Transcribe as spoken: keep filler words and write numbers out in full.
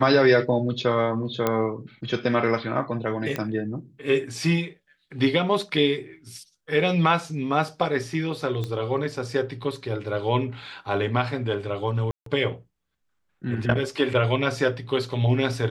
Maya había como mucho, mucho, mucho tema relacionado con Dragon Age Eh, también, ¿no? eh, sí, digamos que s- eran más, más parecidos a los dragones asiáticos que al dragón, a la imagen del dragón europeo. Ya Ujú. ves que el dragón asiático es como una